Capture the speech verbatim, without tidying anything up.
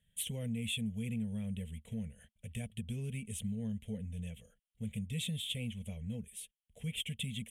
To our nation waiting around every corner, adaptability is more important than ever. When conditions change without notice, quick strategic